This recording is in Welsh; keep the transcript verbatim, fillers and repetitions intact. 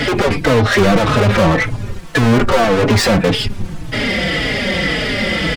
I golchi ar ochr y ffordd, dŵr glaw wedi sefyll.